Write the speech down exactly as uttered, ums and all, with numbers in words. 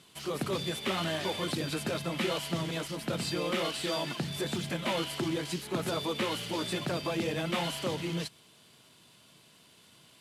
Zgodnie z planem, choć wiem, że z każdą wiosną ja znów stać się orosią. Chcę czuć ten old school jak jeep składza wodostwo. Cięta bajera non stop i myśl